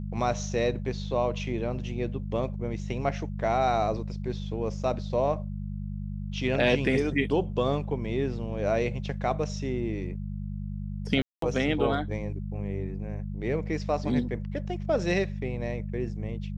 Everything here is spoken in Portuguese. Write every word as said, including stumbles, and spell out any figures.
uma série do pessoal tirando dinheiro do banco mesmo, e sem machucar as outras pessoas, sabe? Só tirando é, dinheiro esse... do banco mesmo. Aí a gente acaba se... Se envolvendo, se envolvendo né? com eles, né? Mesmo que eles façam Sim. refém. Porque tem que fazer refém, né? Infelizmente.